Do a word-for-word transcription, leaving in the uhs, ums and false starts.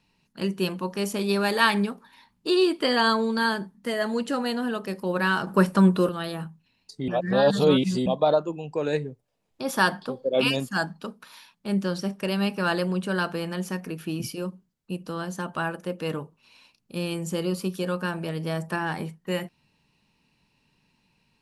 el tiempo que se lleva el año y te da una, te da mucho menos de lo que cobra, cuesta un turno allá. Sí, Ah, eso, y sí, más barato que un colegio, exacto, literalmente. exacto. Entonces créeme que vale mucho la pena el sacrificio y toda esa parte, pero en serio sí quiero cambiar ya esta, este